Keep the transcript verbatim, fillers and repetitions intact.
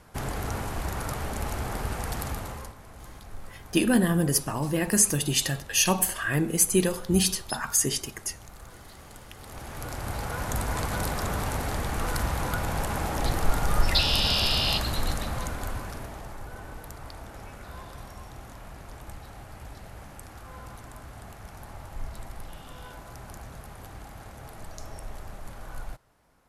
Die Übernahme des Bauwerkes durch die Stadt Schopfheim ist jedoch nicht beabsichtigt.